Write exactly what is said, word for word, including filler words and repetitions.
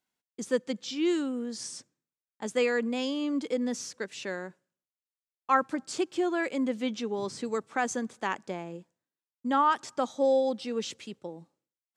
is that the Jews, as they are named in this scripture, are particular individuals who were present that day, not the whole Jewish people.